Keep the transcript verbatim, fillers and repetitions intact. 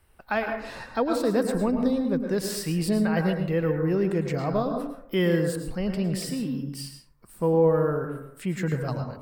I I will say that's one thing that this season I think did a really good job of is planting seeds for future development.